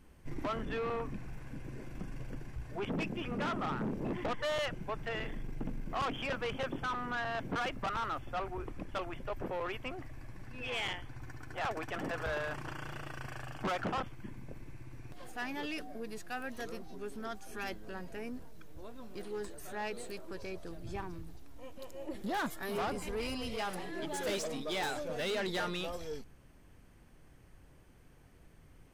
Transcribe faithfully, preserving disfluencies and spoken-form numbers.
Bonjour. We speak Lingala. But, but, uh, oh, here they have some uh, fried bananas. Shall we, shall we stop for eating? Yeah. Yeah, we can have a breakfast. Finally, we discovered that it was not fried plantain. It was fried sweet potato. Yum. Yeah, and it's really yummy. It's tasty. Yeah, they are yummy.